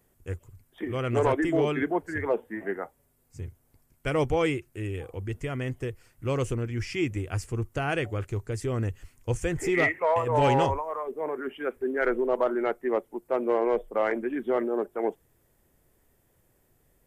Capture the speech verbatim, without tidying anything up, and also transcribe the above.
Ecco, sì, loro hanno no, fatto no, i gol. Di punti di classifica. Sì. Però poi eh, obiettivamente loro sono riusciti a sfruttare qualche occasione offensiva sì, loro, e voi no. Loro sono riusciti a segnare su una palla inattiva sfruttando la nostra indecisione. Noi non siamo